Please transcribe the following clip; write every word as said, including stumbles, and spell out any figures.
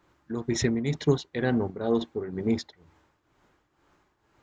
Los viceministros eran nombrados por el ministro.